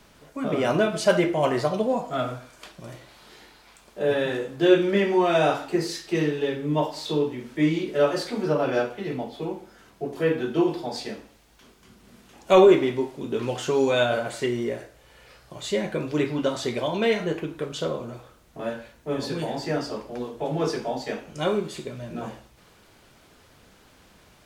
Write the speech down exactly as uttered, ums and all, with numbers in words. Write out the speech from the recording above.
Oui, mais il ah, y en a, ça dépend des endroits. Ah, ouais. euh, de mémoire, qu'est-ce que les morceaux du pays? Alors, est-ce que vous en avez appris des morceaux auprès de d'autres anciens? Ah oui, mais beaucoup de morceaux euh, assez euh, anciens, comme voulez-vous danser grand-mère, des trucs comme ça. Là. Ouais, ouais, mais c'est oui. pas ancien ça. Pour, pour moi, c'est pas ancien. Ah oui, mais c'est quand même. Non. Ouais.